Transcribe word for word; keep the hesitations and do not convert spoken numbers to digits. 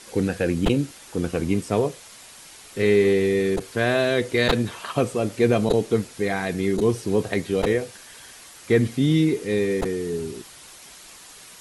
كنا خارجين كنا خارجين سوا. إيه فكان حصل كده موقف يعني بص مضحك شويه. كان في إيه